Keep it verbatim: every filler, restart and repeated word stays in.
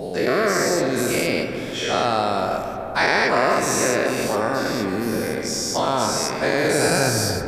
Uh, I